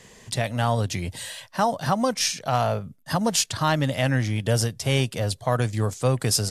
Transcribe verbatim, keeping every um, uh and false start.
technology. How how much uh, how much time and energy does it take as part of your focus as